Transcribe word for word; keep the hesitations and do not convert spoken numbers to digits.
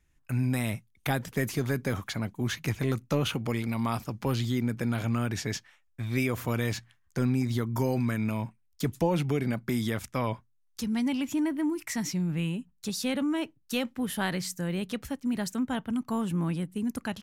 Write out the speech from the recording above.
Ναι, κάτι τέτοιο δεν το έχω ξανακούσει και θέλω τόσο πολύ να μάθω πώς γίνεται να γνώρισες δύο φορές τον ίδιο γκόμενο και πώς μπορεί να πήγε αυτό. Και εμένα αλήθεια είναι δεν μου έχει ξανασυμβεί και χαίρομαι και που σου άρεσε η ιστορία και που θα τη μοιραστώ με παραπάνω κόσμο, γιατί είναι το καλύτερο